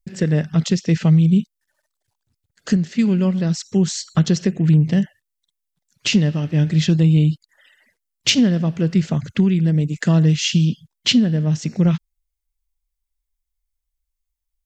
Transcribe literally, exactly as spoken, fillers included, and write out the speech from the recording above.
fețele acestei familii, când fiul lor le-a spus aceste cuvinte, cine va avea grijă de ei? Cine le va plăti facturile medicale și cine le va asigura